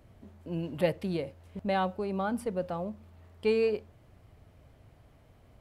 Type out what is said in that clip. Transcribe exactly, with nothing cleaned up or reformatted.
रहती है। मैं आपको ईमान से बताऊं कि